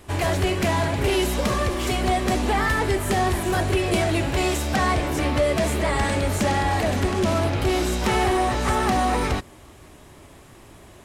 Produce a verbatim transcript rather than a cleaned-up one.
Каждый каприз тебе так нравится. Смотри, не влюбись, парень, тебе достанется. Каждый мой кис.